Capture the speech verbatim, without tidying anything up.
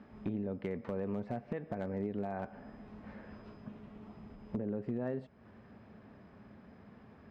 Y lo que podemos hacer para medir la velocidad es